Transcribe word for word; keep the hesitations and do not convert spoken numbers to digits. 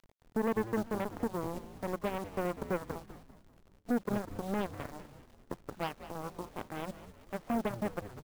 We let us into an activity on the ground floor of the building. We do not demand that. It's the black floor of the ground. I find out evidence.